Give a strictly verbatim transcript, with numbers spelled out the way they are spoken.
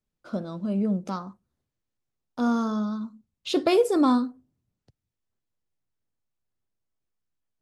可能会用到。呃，是杯子吗？